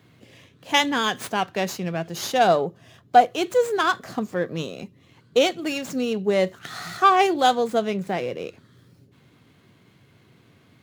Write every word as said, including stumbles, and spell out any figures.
cannot stop gushing about the show, but it does not comfort me. It leaves me with high levels of anxiety.